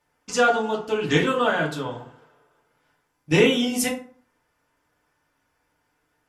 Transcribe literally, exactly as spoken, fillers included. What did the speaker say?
하는 것들 내려놔야죠. 내 인생